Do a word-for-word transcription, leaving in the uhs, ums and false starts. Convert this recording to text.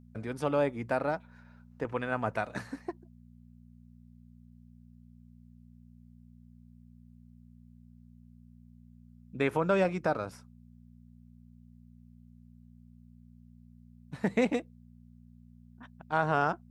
canción solo de guitarra te ponen a matar. De fondo había guitarras. Ajá.